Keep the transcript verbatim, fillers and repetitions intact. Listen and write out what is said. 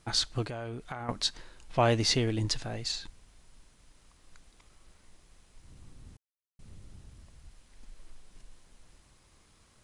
will go out via the serial interface.